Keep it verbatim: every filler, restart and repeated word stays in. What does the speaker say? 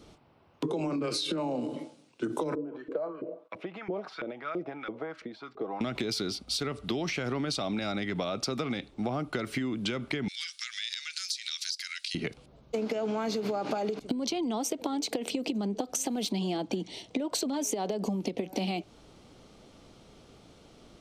recommandation du corps médical। अफ्रीकी मुल्क Senegal के नब्बे फीसद कोरोना केसेस सिर्फ दो शहरों में सामने आने के बाद सदर ने वहां कर्फ्यू जबकि मुल्क भर में इमरजेंसी नाफिज कर रखी है। मुझे नौ से पाँच कर्फ्यू की मंतक समझ नहीं आती। लोग सुबह ज्यादा घूमते फिरते हैं।